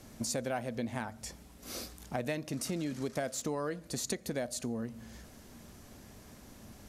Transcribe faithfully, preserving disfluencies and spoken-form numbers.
and said that I had been hacked. I then continued with that story, to stick to that story,